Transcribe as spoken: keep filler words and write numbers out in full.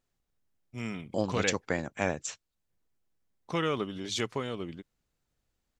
Hmm, Onu da Kore. çok beğeniyorum. Evet. Kore olabilir, Japonya olabilir.